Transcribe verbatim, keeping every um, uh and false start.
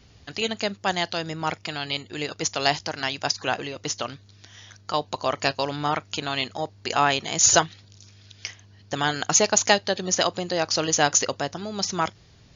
Tiina Kemppainen ja toimin markkinoinnin yliopiston lehtorina Jyväskylän yliopiston kauppakorkeakoulun markkinoinnin oppiaineissa. Tämän asiakaskäyttäytymisen opintojakson lisäksi opetan muun muassa markkinoinnin